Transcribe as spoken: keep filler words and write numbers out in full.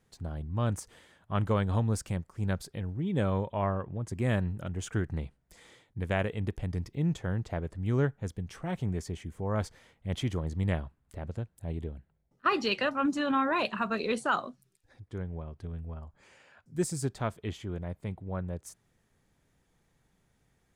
to nine months. Ongoing homeless camp cleanups in Reno are once again under scrutiny. Nevada Independent intern Tabitha Mueller has been tracking this issue for us, and she joins me now. Tabitha, how you doing? Hi, Jacob. I'm doing all right. How about yourself? Doing well, doing well. This is a tough issue, and I think one that's